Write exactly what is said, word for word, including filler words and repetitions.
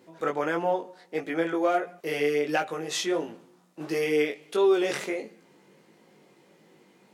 Proponemos, en primer lugar, eh, la conexión de todo el eje